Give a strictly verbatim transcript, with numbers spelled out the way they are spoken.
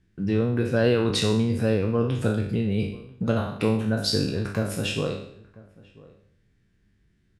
ديونج فايق وتشاوميني فايق برضه، فالاتنين ايه ممكن احطهم في نفس الكفة شوية.